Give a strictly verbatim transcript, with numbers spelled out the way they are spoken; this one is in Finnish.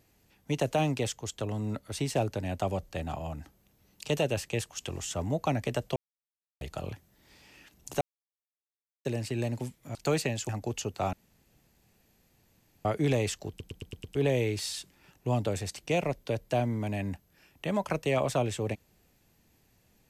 Mitä tämän keskustelun sisältönä ja tavoitteena on? Ketä tässä keskustelussa on mukana, ketä toiseen paikalle? Silleen, niin kuin toiseen suuntaan kutsutaan yleiskutsu, yleisluontoisesti kerrottu, että tämmöinen demokratia-osallisuuden